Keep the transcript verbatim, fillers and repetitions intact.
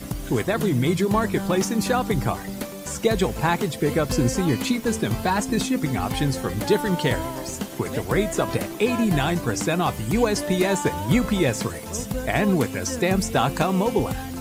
with every major marketplace and shopping cart. Schedule package pickups and see your cheapest and fastest shipping options from different carriers, with the rates up to eighty-nine percent off U S P S and U P S rates, and with the Stamps dot com mobile app.